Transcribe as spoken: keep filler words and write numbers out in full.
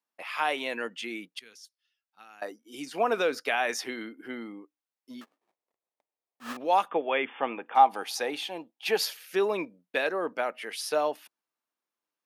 high energy. Just uh, he's one of those guys who who you, you walk away from the conversation just feeling better about yourself.